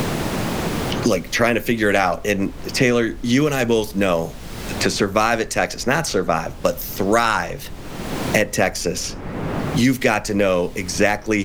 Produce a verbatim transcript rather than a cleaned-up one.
like trying to figure it out. And Taylor, you and I both know to survive at Texas, not survive, but thrive at Texas, you've got to know exactly